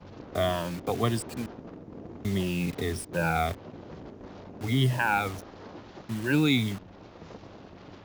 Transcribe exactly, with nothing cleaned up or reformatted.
Um, but what is confusing to me is that we have really